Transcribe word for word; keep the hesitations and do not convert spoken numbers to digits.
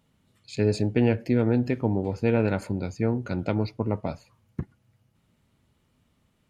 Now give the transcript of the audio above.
Se desempeña activamente como vocera de la Fundación Cantamos por la Paz.